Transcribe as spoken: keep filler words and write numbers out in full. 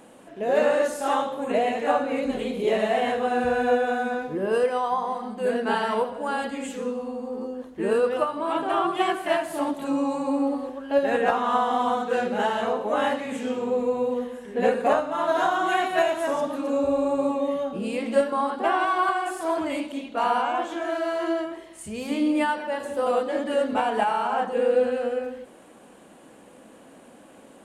Le sang coulait comme une rivière. Le lendemain, au point du jour, le commandant vient faire son tour. Le lendemain, au point du jour, le commandant vient faire son tour. Il demanda à son équipage s'il n'y a personne de malade.